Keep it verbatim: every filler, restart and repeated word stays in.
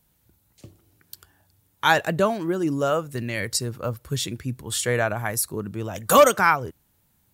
I, I don't really love the narrative of pushing people straight out of high school to be like, go to college.